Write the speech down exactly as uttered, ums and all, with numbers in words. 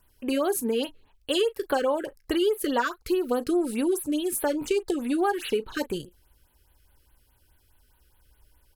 વિડિયોઝને એક કરોડ ત્રીસ લાખથી વધુ વ્યૂઝની સંચિત વ્યૂઅરશિપ હતી.